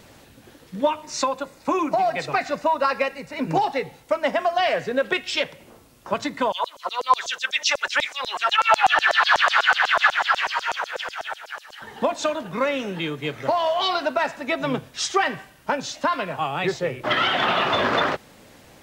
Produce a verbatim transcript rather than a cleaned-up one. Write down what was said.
What sort of food? Oh, it's special them? food I get. It's imported mm. from the Himalayas in a big ship. What's it called? I don't know. It's just a big ship with three funnels. What sort of grain do you give them? Oh, only the best to give them mm. strength and stamina. Oh, I you see. see.